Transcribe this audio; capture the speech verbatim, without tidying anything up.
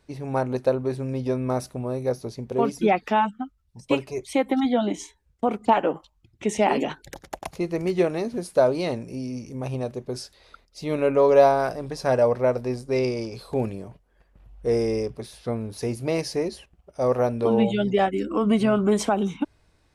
y sumarle tal vez un millón más como de gastos Por si imprevistos, acaso, sí, porque siete millones por caro que se sí, haga. siete millones está bien. Y imagínate, pues, si uno logra empezar a ahorrar desde junio, eh, pues son seis meses Un ahorrando millón un, diario, un millón un- mensual.